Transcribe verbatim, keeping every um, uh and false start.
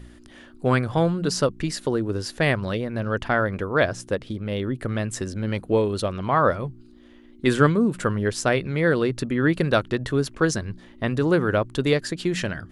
going home to sup peacefully with his family and then retiring to rest that he may recommence his mimic woes on the morrow, is removed from your sight merely to be reconducted to his prison and delivered up to the executioner.